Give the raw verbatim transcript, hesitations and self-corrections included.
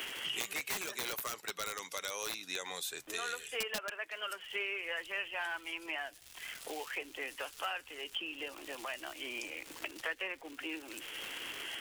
¿Qué, qué es lo que los fans prepararon para hoy, digamos? Este... No lo sé, la verdad que no lo sé. Ayer ya a mí me ha... hubo gente de todas partes, de Chile, bueno, y traté de cumplir